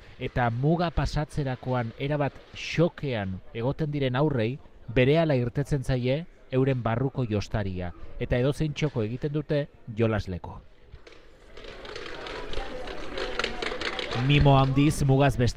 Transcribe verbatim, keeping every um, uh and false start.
eta muga pasatzerakoan erabat xokean egoten diren aurrei, berehala irtetzen zaie euren barruko jostaria, eta edozein txoko egiten dute jolasleko. Mimo handiz mugaz beste